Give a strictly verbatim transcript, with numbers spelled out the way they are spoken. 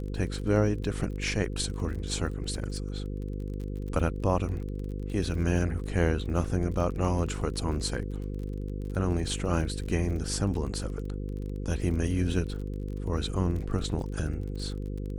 takes very different shapes according to circumstances. But at bottom, he is a man who cares nothing about knowledge for its own sake, and only strives to gain the semblance of it, that he may use it for his own personal ends